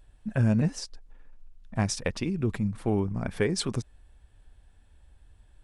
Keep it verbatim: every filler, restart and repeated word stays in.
Ernest? Asked Etty, looking full in my face with a